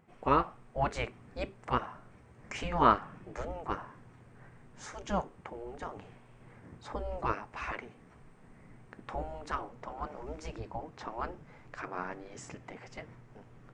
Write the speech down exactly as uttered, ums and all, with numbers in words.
오직 입과 귀와 눈과 수족 동정이 손과 발이 동정, 동은 움직이고 정은 가만히 있을 때, 그죠?